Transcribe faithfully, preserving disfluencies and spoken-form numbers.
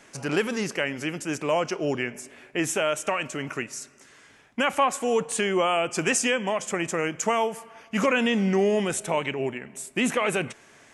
to deliver these games even to this larger audience is uh, starting to increase. Now fast forward to, uh, to this year, March twenty twelve, you've got an enormous target audience. These guys are